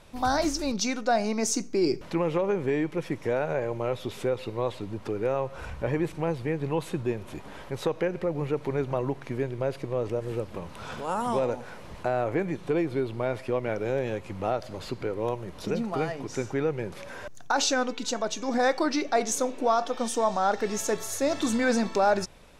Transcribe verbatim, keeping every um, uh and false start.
mais vendido da M S P. Turma Jovem veio para ficar, é o maior sucesso nosso editorial, é a revista que mais vende no Ocidente. A gente só perde para alguns japoneses malucos que vendem mais que nós lá no Japão. Uau. Agora, a, vende três vezes mais que Homem-Aranha, que Batman, Super-Homem, tran tranquilo, tranquilamente. Achando que tinha batido o recorde, a edição quatro alcançou a marca de setecentos mil exemplares.